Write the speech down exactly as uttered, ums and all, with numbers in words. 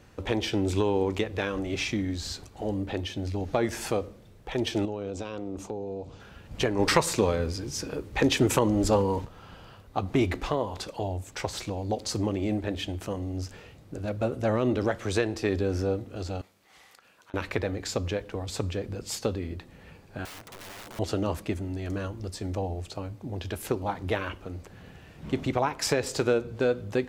The pensions law will get down the issues on pensions law, both for pension lawyers and for general trust lawyers. It's, uh, pension funds are a big part of trust law, lots of money in pension funds. They're, they're underrepresented as, a, as a, an academic subject or a subject that's studied. Uh, not enough given the amount that's involved. So I wanted to fill that gap and give people access to the, the, the